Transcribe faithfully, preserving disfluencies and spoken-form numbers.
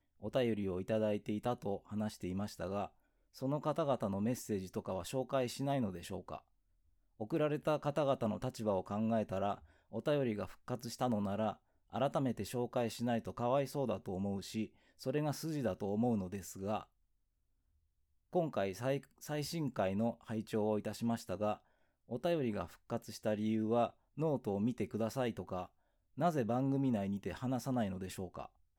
お便りをいただいていたと話していましたが、その方々のメッセージとかは紹介しないのでしょうか。送られた方々の立場を考えたら、お便りが復活したのなら、改めて紹介しないとかわいそうだと思うし、それが筋だと思うのですが、今回 最, 最新回の拝聴をいたしましたが、お便りが復活した理由はノートを見てくださいとか、なぜ番組内にて話さないのでしょうか。